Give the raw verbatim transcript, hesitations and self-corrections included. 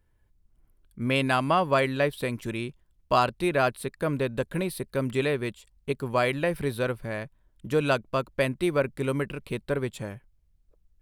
Maenam wildlife ਸੈੰਕਚੁਰੀ ਭਾਰਤੀ ਰਾਜ ਸਿੱਕਮ ਦੇ ਦੱਖਣੀ ਸਿੱਕਮ ਜ਼ਿਲ੍ਹੇ ਵਿੱਚ ਇੱਕ ਵਾਈਲਡਲਾਈਫ ਰਿਜ਼ਰਵ ਹੈ ਜੋ ਲਗਭਗ ਪੈਂਤੀ ਵਰਗ ਕਿਲੋਮੀਟਰ ਖੇਤਰ ਵਿੱਚ ਹੈ।